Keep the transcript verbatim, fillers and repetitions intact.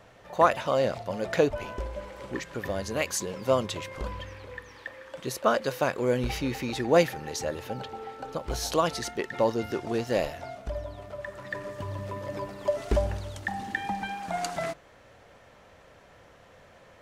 quite high up on a kopie, which provides an excellent vantage point. Despite the fact we're only a few feet away from this elephant, not the slightest bit bothered that we're there.